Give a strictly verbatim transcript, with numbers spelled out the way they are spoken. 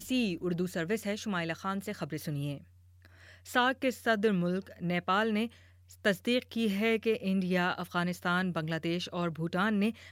सी Urdu service है, शुमाइला खान से खबरें सुनिए। सार्क के सदर मुल्क नेपाल ने तस्दीक की है कि इंडिया, अफगानिस्तान, बांग्लादेश और भूटान ने